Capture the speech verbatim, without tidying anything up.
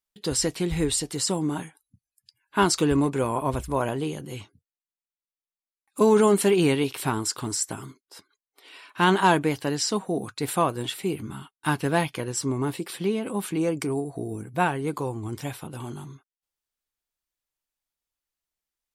gifta sig till huset i sommar. Han skulle må bra av att vara ledig. Oron för Erik fanns konstant. Han arbetade så hårt i faderns firma att det verkade som om han fick fler och fler grå hår varje gång hon träffade honom.